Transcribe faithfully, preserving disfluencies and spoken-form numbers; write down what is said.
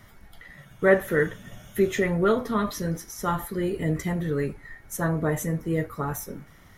Redford, featuring Will Thompson's "Softly and Tenderly", sung by Cynthia Clawson.